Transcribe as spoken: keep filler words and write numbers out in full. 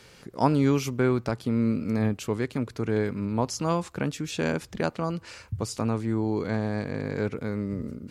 On już był takim człowiekiem, który mocno wkręcił się w triatlon, postanowił